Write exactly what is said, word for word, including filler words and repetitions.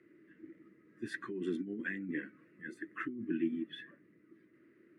This causes more anger, as the crew believes